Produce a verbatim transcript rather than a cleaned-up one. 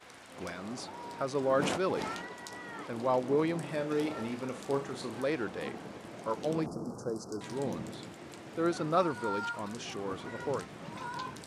Glens has a large village, and while William Henry and even a fortress of later date are only to be traced as ruins, there is another village on the shores of the Horry.